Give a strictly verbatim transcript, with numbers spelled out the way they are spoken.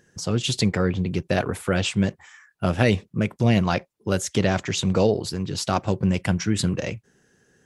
So it's just encouraging to get that refreshment of, hey, make a plan, like let's get after some goals and just stop hoping they come true someday.